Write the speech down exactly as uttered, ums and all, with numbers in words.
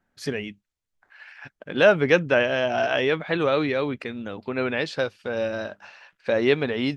مش العيد. لا بجد، أ- ايام حلوه قوي قوي كنا كنا بنعيشها في في ايام العيد.